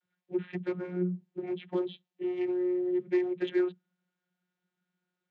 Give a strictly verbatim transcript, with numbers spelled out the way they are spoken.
Você também, muitos pontos, e bem muitas vezes.